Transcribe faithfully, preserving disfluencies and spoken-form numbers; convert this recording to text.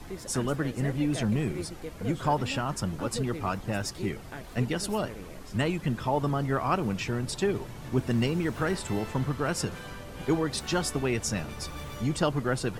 Celebrity interviews or news, you call the shots on what's in your podcast queue. And guess what? Now you can call them on your auto insurance too, with the Name Your Price tool from Progressive. It works just the way it sounds. You tell Progressive